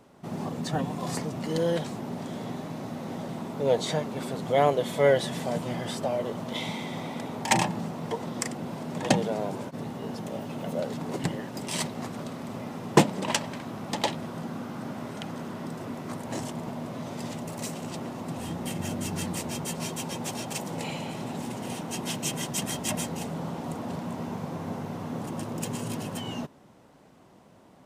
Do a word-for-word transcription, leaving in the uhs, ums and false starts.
All the terminals look good. We're gonna check if it's grounded first before I get her started. Put it um this battery. I gotta put it here.